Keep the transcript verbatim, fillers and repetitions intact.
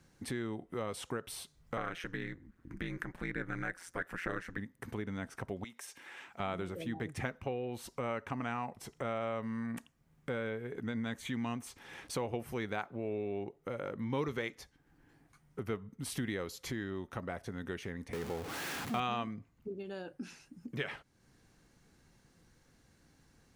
to uh, scripts uh, should be being completed in the next, like for shows, should be completed in the next couple of weeks. Uh, there's a few big tent poles uh, coming out um, uh, in the next few months. So hopefully that will uh, motivate the studios to come back to the negotiating table. Um, we did it. Yeah.